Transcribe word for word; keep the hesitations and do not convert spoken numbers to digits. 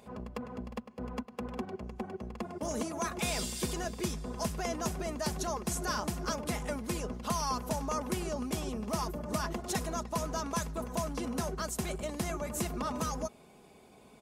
Well, here I am, kicking a beat, up and up in that jump style. I'm getting real hard for my real mean rough ride. Checking up on the microphone, you know I'm spitting lyrics if my mouth